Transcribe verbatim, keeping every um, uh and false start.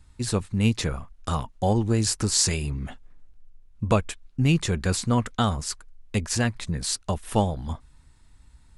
laws of nature are always the same. But nature does not ask exactness of form.